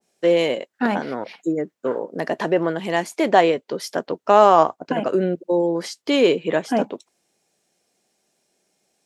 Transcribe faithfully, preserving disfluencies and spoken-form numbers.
で、はい。あの、えっと、なんか食べ物減らしてダイエットしたとか、あとなんかはい。運動して減らしはい。たと